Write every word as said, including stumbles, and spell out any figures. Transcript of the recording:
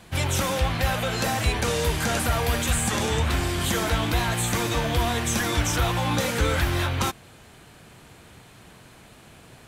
Control, never letting go, 'cause I want your soul. You're no match for the one true troublemaker.